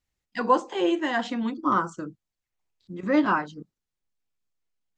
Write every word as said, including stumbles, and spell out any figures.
Eu gostei, velho. Achei muito massa. De verdade.